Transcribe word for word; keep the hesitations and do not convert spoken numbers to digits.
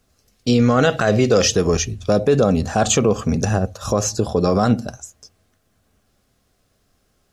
ایمان قوی داشته باشید و بدانید هرچه رخ میدهد خواست خداوند است.